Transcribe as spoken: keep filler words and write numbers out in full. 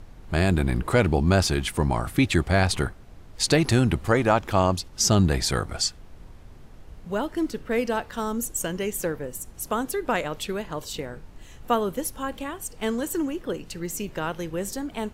and an incredible message from our feature pastor. Stay tuned to Pray dot com's Sunday service. Welcome to Pray dot com's Sunday service, sponsored by Altrua HealthShare. Follow this podcast and listen weekly to receive godly wisdom and